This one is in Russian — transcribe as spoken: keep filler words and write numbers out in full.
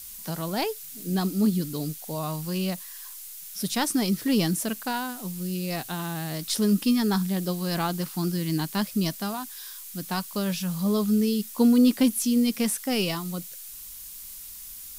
то ролей, на мою думку, ви сучасна інфлюєнсерка, ви членкиня наглядової ради фонду Ріната Ахметова, ви також головний комунікаційник ес ка ем. От